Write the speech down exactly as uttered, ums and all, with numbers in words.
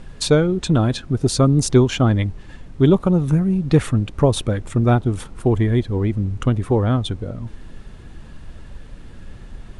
So tonight, with the sun still shining, we look on a very different prospect from that of forty-eight or even twenty-four hours ago.